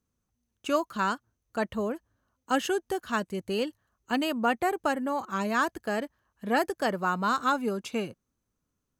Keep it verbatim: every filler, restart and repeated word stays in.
ચોખા, કઠોળ, અશુદ્ધ ખાદ્યતેલ અને બટર પરનો આયાત કર રદ કરવામાં આવ્યો છે.